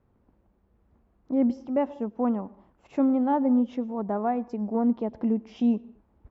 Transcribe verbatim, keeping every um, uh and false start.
Я без тебя все понял. В чем не надо ничего, давай эти гонки отключи.